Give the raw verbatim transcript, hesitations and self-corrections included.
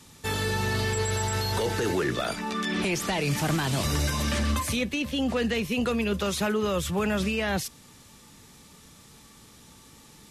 COPE Huelva. Estar informado. siete y cincuenta y cinco minutos. Saludos, buenos días.